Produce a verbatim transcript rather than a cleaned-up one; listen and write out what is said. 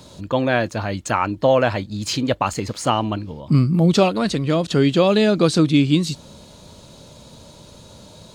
人工咧就係賺多咧係二千一百四十三蚊嘅。嗯，冇錯啦。咁啊，除咗除咗呢一個數字顯示。